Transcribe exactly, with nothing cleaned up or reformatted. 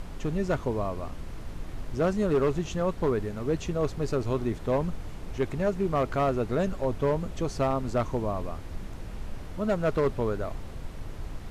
čo nezachováva. Zazneli rozličné odpovede, no väčšinou sme sa zhodli v tom, že kňaz by mal kázať len o tom, čo sám zachováva. On nám na to odpovedal: